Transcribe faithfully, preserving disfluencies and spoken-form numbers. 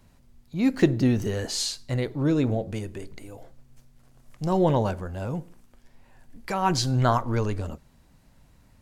You could do this and it really won't be a big deal. No one will ever know. God's not really going to